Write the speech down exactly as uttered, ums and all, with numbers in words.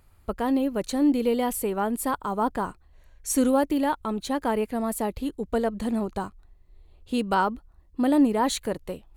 प्राध्यापकाने वचन दिलेल्या सेवांचा आवाका सुरुवातीला आमच्या कार्यक्रमासाठी उपलब्ध नव्हता, ही बाब मला निराश करते.